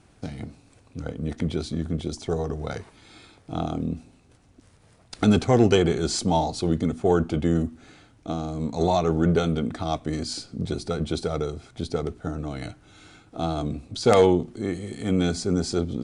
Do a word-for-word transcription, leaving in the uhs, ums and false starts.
Same, right? And you can just you can just throw it away. Um, and the total data is small, so we can afford to do um, a lot of redundant copies just uh, just out of just out of paranoia. Um, so in this in this